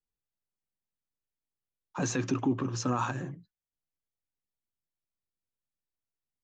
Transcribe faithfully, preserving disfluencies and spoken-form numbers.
حاسس هيكتور كوبر بصراحة يعني.